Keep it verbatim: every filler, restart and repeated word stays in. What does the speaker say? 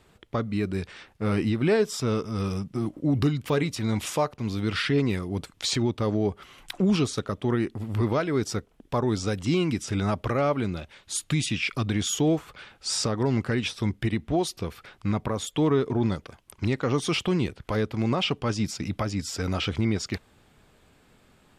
победы является удовлетворительным фактом завершения вот всего того ужаса, который вываливается порой за деньги, целенаправленно, с тысяч адресов, с огромным количеством перепостов на просторы Рунета? Мне кажется, что нет. Поэтому наша позиция и позиция наших немецких